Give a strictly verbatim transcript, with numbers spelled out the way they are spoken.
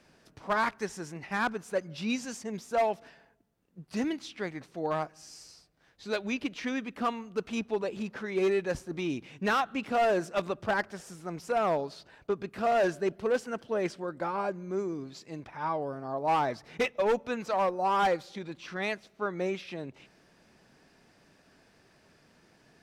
practices and habits that Jesus himself demonstrated for us so that we could truly become the people that he created us to be. Not because of the practices themselves, but because they put us in a place where God moves in power in our lives. It opens our lives to the transformation